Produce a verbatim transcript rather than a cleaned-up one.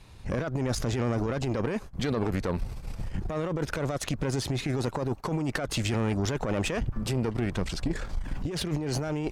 Radny miasta Zielona Góra, dzień dobry. Dzień dobry, witam. Pan Robert Karwacki, prezes Miejskiego Zakładu Komunikacji w Zielonej Górze, kłaniam się. Dzień dobry, witam wszystkich. Jest również z nami